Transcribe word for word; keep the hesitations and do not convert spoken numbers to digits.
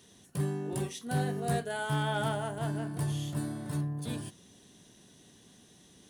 už nehledáš.